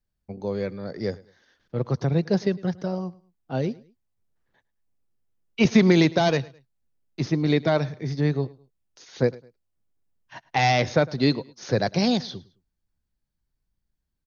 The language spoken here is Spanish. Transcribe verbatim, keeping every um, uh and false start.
un gobierno. y es- Pero Costa Rica siempre ha estado ahí. Y sin militares, y sin militares. Y si yo digo, ser- eh, exacto, yo digo, ¿será que es eso?